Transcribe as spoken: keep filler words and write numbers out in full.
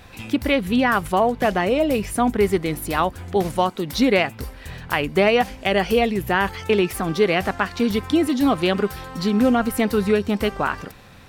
que previa a volta da eleição presidencial por voto direto. A ideia era realizar eleição direta a partir de quinze de novembro de mil novecentos e oitenta e quatro.